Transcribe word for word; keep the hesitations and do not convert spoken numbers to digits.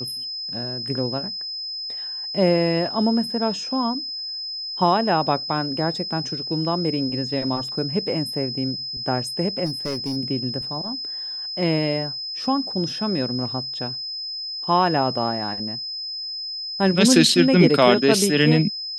e, dil olarak. E, ama mesela şu an hala bak ben gerçekten çocukluğumdan beri İngilizceye maruz kalıyorum. Hep en sevdiğim derste, hep en sevdiğim dildi falan. E, şu an konuşamıyorum rahatça. Hala daha yani. Hani Buna bunun için ne şaşırdım gerekiyor? Tabii ki kardeşlerinin